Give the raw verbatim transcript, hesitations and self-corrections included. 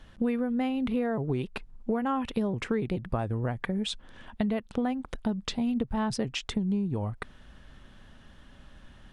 We remained here a week, were not ill-treated by the wreckers, and at length obtained a passage to New York.